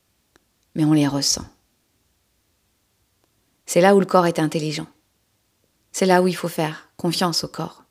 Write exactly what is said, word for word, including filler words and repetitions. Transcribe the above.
mais on les ressent. C'est là où le corps est intelligent. C'est là où il faut faire confiance au corps.